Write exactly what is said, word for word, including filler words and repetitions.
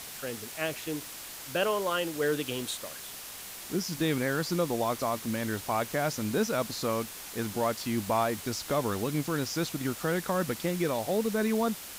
trends, and action. BetOnline, where the game starts. This is David Harrison of the Locked On Commanders podcast, and this episode is brought to you by Discover. Looking for an assist with your credit card but can't get a hold of anyone?